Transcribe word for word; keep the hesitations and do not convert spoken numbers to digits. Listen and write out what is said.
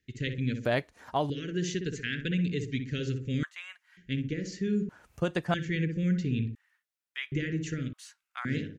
taking effect. A lot of the shit that's happening is because of quarantine. And guess who put the country into quarantine? Big Daddy Trumps. All right?